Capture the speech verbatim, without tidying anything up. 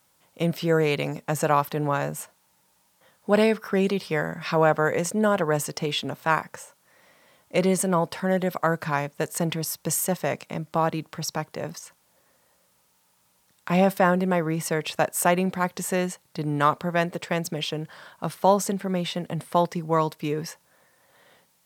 infuriating as it often was. What I have created here, however, is not a recitation of facts. It is an alternative archive that centers specific, embodied perspectives. I have found in my research that citing practices did not prevent the transmission of false information and faulty worldviews.